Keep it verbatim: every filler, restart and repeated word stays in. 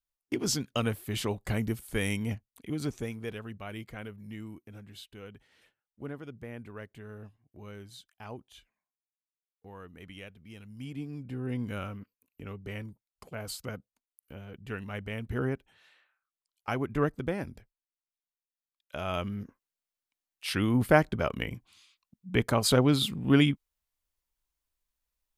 it was an unofficial kind of thing. It was a thing that everybody kind of knew and understood. Whenever the band director was out, or maybe he had to be in a meeting during, um, you know, band class that uh, during my band period, I would direct the band. Um, true fact about me, because I was really